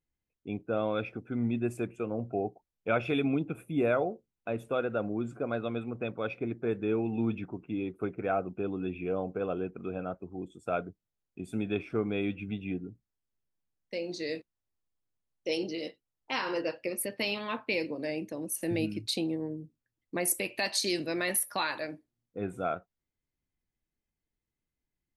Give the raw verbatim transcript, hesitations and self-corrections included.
Então, eu acho que o filme me decepcionou um pouco. Eu acho ele muito fiel à história da música, mas ao mesmo tempo eu acho que ele perdeu o lúdico que foi criado pelo Legião, pela letra do Renato Russo, sabe? Isso me deixou meio dividido. Entendi, entendi. É, mas é porque você tem um apego, né? Então você meio que Uhum. tinha um- uma expectativa mais clara. Exato.